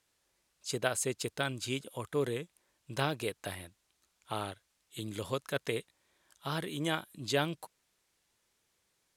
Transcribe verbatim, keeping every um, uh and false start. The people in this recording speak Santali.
ᱪᱮᱫᱟᱜ ᱥᱮ ᱪᱮᱛᱟᱱ ᱡᱷᱤᱡ ᱚᱴᱳᱨᱮ ᱫᱟᱜ ᱮᱫ ᱛᱟᱦᱮᱸᱫ ᱟᱨ ᱤᱧ ᱞᱚᱦᱚᱫ ᱠᱟᱛᱮ ᱟᱨ ᱤᱧᱟᱹᱜ ᱡᱟᱝ